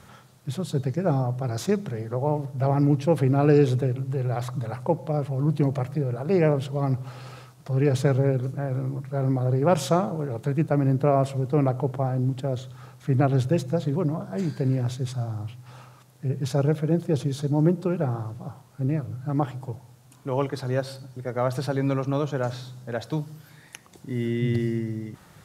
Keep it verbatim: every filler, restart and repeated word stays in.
Eso se te queda para siempre. Y luego daban muchos finales de, de, las, de las Copas, o el último partido de la Liga, bueno, podría ser el, el Real Madrid-Barça, o el Atleti también entraba sobre todo en la Copa en muchas finales de estas, y bueno, ahí tenías esas, esas referencias y ese momento era oh, genial, era mágico. Luego el que salías, el que acabaste saliendo en los nodos eras, eras tú. Y